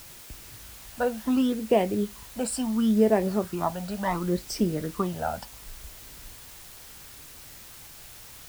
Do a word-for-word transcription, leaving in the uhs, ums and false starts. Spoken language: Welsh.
Mae flin gen i, nes i wir anghofio mynd i mewn i'r tŷ yn y gwaelod.